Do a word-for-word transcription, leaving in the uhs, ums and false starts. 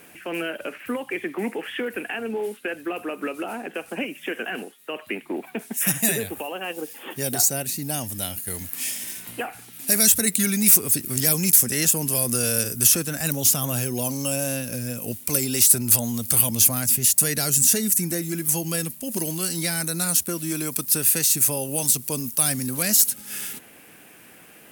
van uh, a flock is a group of certain animals that bla bla bla bla. En toen dacht ik, hey, certain animals, dat klinkt cool. Ja, dat is toevallig eigenlijk. Ja, dus ja. Daar is die naam vandaan gekomen. Ja. Hey, wij spreken jullie niet voor, of jou niet voor het eerst, want we hadden, de Certain Animals staan al heel lang uh, op playlisten van het programma Zwaardvis. twintig zeventien deden jullie bijvoorbeeld mee in de popronde. Een jaar daarna speelden jullie op het festival Once Upon a Time in the West.